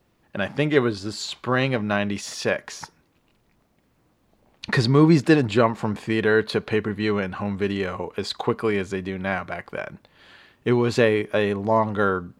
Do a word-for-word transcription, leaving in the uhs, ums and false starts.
And I think it was the spring of ninety-six. Because movies didn't jump from theater to pay-per-view and home video as quickly as they do now back then. It was a, a longer